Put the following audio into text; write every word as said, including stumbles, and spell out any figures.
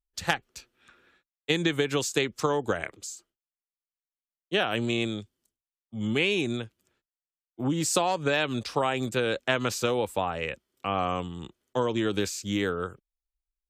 protect individual state programs. Yeah, I mean, Maine, we saw them trying to M S O-ify it um, earlier this year.